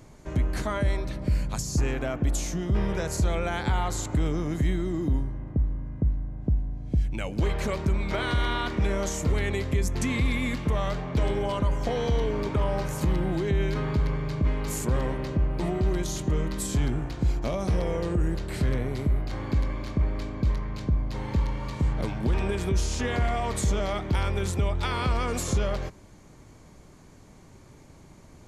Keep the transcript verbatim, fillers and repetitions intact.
Be kind, I said I'd be true, that's all I ask of you. Now wake up the madness when it gets deeper. Don't wanna hold on through it. From a whisper to a hurricane. And when there's no shelter and there's no answer,